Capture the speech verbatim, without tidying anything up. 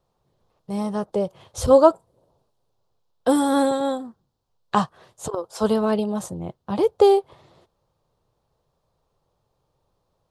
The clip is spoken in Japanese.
ねえ、だって、小学、うーん。あ、そう、それはありますね。あれって、